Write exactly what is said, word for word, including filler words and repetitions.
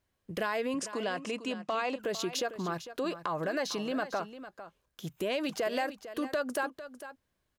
Driving स्कुलांतली ती बायल प्रशिक्षक मात्तूय आवडनाशिल्ली म्हाका. कितेंय विचारल्यार तुटक जाप.